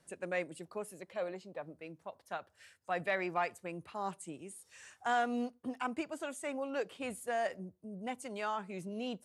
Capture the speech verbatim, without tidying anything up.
at the moment, which of course is a coalition government being propped up by very right-wing parties. Um, and people sort of saying, well, look, his uh, Netanyahu's need